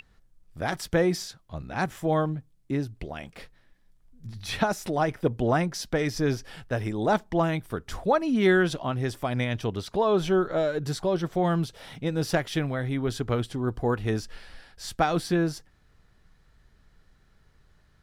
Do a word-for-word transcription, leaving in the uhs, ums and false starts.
That space on that form is blank. Just like the blank spaces that he left blank for twenty years on his financial disclosure uh, disclosure forms in the section where he was supposed to report his spouse's